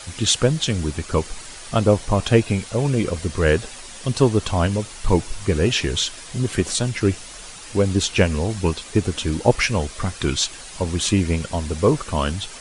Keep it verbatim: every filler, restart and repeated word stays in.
of dispensing with the cup and of partaking only of the bread until the time of Pope Gelasius in the fifth century, when this general but hitherto optional practice of receiving under both kinds